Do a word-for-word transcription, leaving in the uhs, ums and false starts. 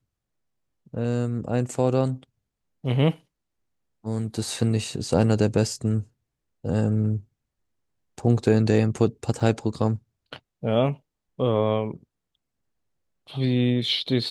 ähm, einfordern. Mhm. Und das finde ich ist einer der besten ähm, Punkte in der Input-Parteiprogramm. Ja. Ähm, wie stehst